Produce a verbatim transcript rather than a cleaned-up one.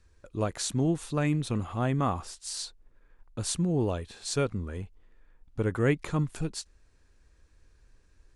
Like small flames on high masts, a small light, certainly, but a great comfort.